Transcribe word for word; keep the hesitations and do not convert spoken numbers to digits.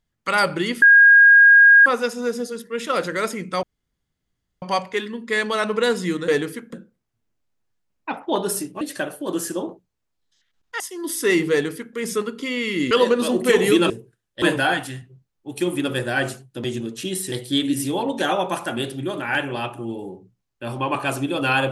para abrir e fazer essas exceções pro Ancelotti. Agora, assim, tá o papo que ele não quer morar no Brasil, né? Ele fico Ah, foda-se. Olha, cara, foda-se, não? assim, não sei, velho. Eu fico pensando que pelo É, menos um o que eu vi, na período. é verdade, o que eu vi, na verdade, também de notícia, é que eles iam alugar um apartamento milionário lá pro, pra arrumar uma casa milionária